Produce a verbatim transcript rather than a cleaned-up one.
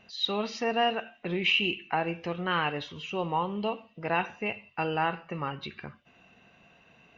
Sorcerer riuscì a ritornare sul suo mondo grazie all'arte magica.